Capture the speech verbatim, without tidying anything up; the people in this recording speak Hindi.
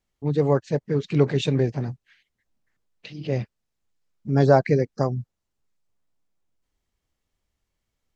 मुझे व्हाट्सएप पे उसकी लोकेशन भेज देना। ठीक है, मैं जाके देखता हूँ।